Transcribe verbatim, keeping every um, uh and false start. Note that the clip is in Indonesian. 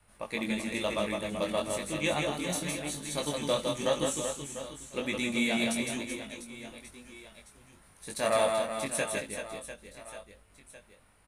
pakai dimensity delapan ribu empat ratus itu dia antutunya satu juta tujuh ratus lebih tinggi yang X tujuh secara chipset ya.